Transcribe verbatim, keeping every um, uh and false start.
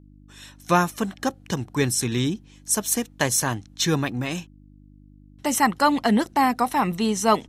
và phân cấp thẩm quyền xử lý, sắp xếp tài sản chưa mạnh mẽ. Tài sản công ở nước ta có phạm vi rộng